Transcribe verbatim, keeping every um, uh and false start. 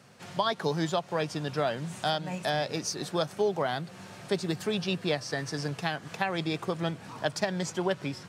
Michael, who's operating the drone, um, uh, it's, it's worth four grand, fitted with three G P S sensors and can carry the equivalent of ten Mister Whippies.